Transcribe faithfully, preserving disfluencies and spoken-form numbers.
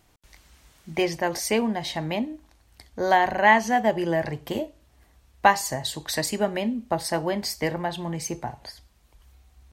Des del seu naixement, la Rasa de Vila-riquer passa successivament pels següents termes municipals.